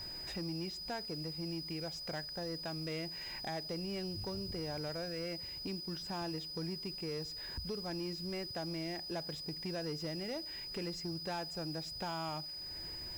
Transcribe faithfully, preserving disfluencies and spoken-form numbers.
feminista, que en definitiva es tracta de també eh, tenir en compte a l'hora d'impulsar les polítiques d'urbanisme també la perspectiva de gènere, que les ciutats han d'estar